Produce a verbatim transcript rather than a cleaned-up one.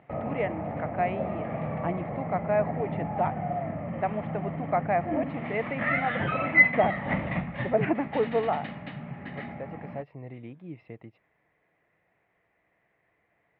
ту реальность, какая есть, а не в ту, какая хочется. Потому что вот ту, какая хочется, это еще надо потрудиться, чтобы она такой была. Вот, кстати, касательно религии, всей этой